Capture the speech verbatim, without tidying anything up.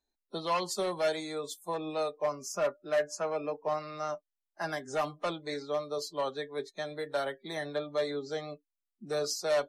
It is also a very useful uh, concept. Let's have a look on uh, an example based on this logic, which can be directly handled by using this uh,